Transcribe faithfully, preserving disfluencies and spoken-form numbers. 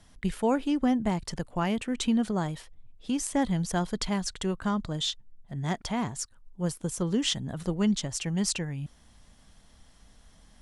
Before he went back to the quiet routine of life, he set himself a task to accomplish, and that task was the solution of the Winchester mystery.